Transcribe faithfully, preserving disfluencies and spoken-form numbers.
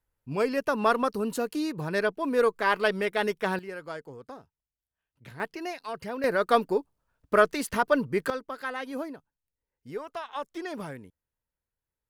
मैले त मर्मत हुन्छ कि भनेर पो मेरो कारलाई मेकानिककहाँ लिएर गएको हो त, घाँटी नै अँठ्याउने रकमको प्रतिस्थापन विकल्पका लागि होइन। यो त अति नै भयो नि!